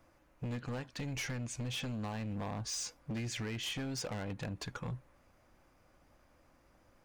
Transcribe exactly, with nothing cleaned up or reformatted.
Neglecting transmission line loss, these ratios are identical.